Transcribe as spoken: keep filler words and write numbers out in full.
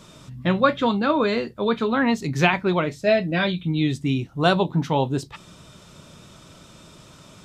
And what you'll know is, or what you'll learn is exactly what I said. Now you can use the level control of this